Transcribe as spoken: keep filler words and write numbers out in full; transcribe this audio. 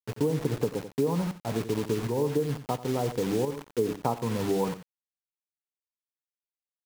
La sua interpretazione ha ricevuto il Golden Satellite Award e il Saturn Award.